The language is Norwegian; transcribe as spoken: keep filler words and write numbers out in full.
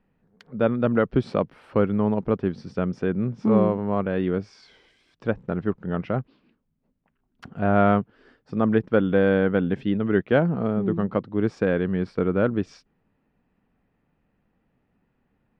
den, den ble pusset opp for noen operativsystem siden, så mm. var det I O S tretten eller fjorten kanskje. Uh, så den har blitt veldig, veldig fin å bruke. Uh, mm. Du kan kategorisere I mye større del hvis